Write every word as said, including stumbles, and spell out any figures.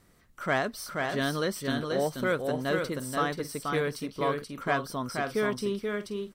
Krebs, Krebs journalist, journalist and author and of the noted cybersecurity blog Krebs on Security, Security,